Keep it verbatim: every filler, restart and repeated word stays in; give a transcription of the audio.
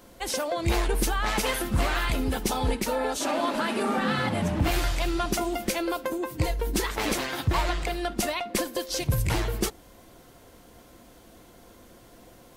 Show them you the flyest. Grind up on it, girl. Show them how you ride it. In my booth, in my booth, lip lock it. All up in the back, cause the chicks keep